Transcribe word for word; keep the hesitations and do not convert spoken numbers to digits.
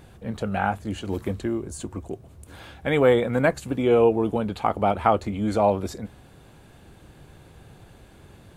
into math you should look into. It's super cool. Anyway, in the next video, we're going to talk about how to use all of this in